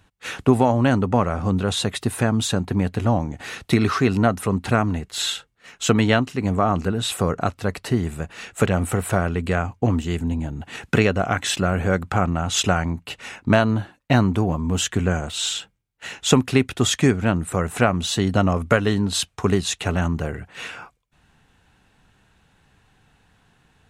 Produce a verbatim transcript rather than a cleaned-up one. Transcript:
Då var hon ändå bara hundrasextiofem centimeter lång, till skillnad från Tramnitz, som egentligen var alldeles för attraktiv för den förfärliga omgivningen. Breda axlar, hög panna, slank, men ändå muskulös. Som klippt och skuren för framsidan av Berlins poliskalender.